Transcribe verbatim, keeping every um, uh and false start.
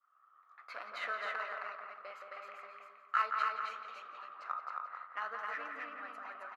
To ensure that I best basis, I chose to keep on top. Now the three main ones are the